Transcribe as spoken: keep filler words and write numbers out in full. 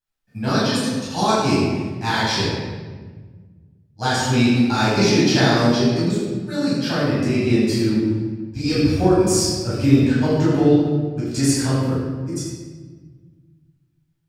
Not just talking, action. Last week, I issued a challenge, and it was really trying to dig into the importance of getting comfortable with discomfort. It's